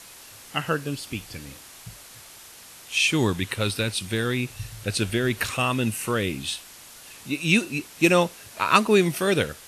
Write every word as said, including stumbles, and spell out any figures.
I heard them speak to me. Sure, because that's very that's a very common phrase. You you, you know, I'll go even further.